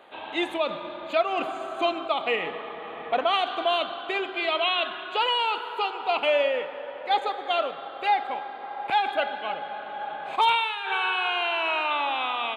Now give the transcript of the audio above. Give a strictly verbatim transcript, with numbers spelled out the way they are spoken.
इस वक्त जरूर सुनता है, परमात्मा दिल की आवाज जरूर सुनता है। कैसे पुकारो, देखो ऐसे पुकारो,